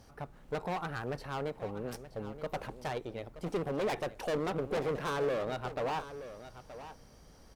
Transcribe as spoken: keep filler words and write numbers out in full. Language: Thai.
ครับแล้วก็อาหารเมื่อเช้านี่ผมผมก็ประทับใจอีกนะครับจริงๆผมไม่อยากจะชมนะผมกลัวคนทานเหลืองนะครับแต่ว่า